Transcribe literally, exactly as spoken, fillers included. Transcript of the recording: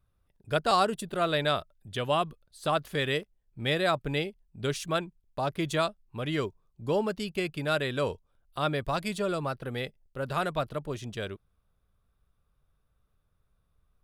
గత ఆరు చిత్రాలైన జవాబ్, సాత్ ఫేరే, మేరే అప్నే, దుష్మన్, పాకీజా మరియు గోమతి కే కినారేలో ఆమె పాకీజాలో మాత్రమే ప్రధాన పాత్ర పోషించారు.